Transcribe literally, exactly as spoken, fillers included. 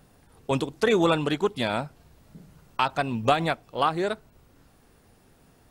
untuk triwulan berikutnya akan banyak lahir